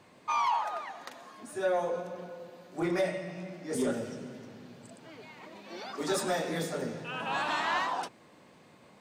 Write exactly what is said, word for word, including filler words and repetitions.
So, we met yesterday. Yes. We just met yesterday.